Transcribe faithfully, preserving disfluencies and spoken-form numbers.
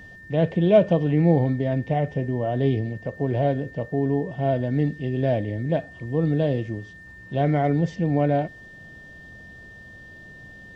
لكن لا تظلموهم بأن تعتدوا عليهم وتقول هذا تقولوا هذا من إذلالهم، لا، الظلم لا يجوز لا مع المسلم ولا